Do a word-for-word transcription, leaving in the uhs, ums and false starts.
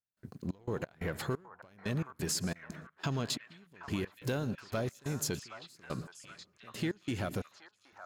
Lord, I have heard by many of this man how much evil he hath done to thy saints at Jerusalem. And here he hath